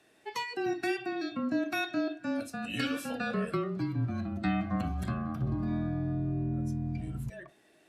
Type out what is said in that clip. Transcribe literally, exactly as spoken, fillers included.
That's beautiful, man. That's beautiful.